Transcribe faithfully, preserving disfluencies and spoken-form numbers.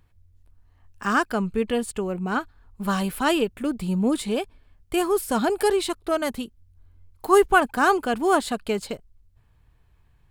આ કમ્પ્યુટર સ્ટોરમાં વાઈ ફાઈ એટલું ધીમું છે તે હું સહન કરી શકતો નથી. કોઈ પણ કામ કરવું અશક્ય છે.